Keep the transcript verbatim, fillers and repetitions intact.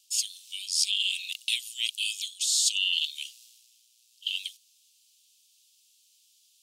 was on every other song on the